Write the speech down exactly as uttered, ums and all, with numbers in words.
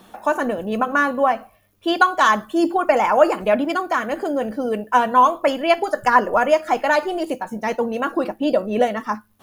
ข้อเสนอนี้มากๆด้วยพี่ต้องการพี่พูดไปแล้วว่าอย่างเดียวที่พี่ต้องการก็คือเงินคืนเอ่อน้องไปเรียกผู้จัดการหรือว่าเรียกใครก็ได้ที่มีสิทธิ์ตัดสินใจตรงนี้มาคุยกับพี่เดี๋ยวนี้เลยนะคะ